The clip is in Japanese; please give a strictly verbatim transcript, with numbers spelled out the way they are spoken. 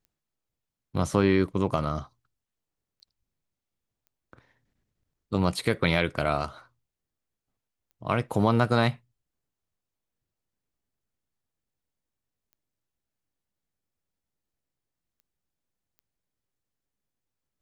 まあそういうことかな。まあ近くにあるから、あれ困んなくない？